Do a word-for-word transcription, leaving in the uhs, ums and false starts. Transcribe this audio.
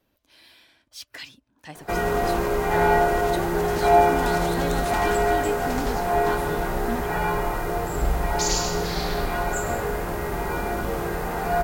しっかり対策していきましょう。超過週はサイバーセキュリティレックの時間です。